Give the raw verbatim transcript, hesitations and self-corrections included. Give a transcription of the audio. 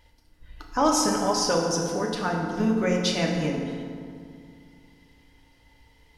Allison also was a four-time Blue Gray champion.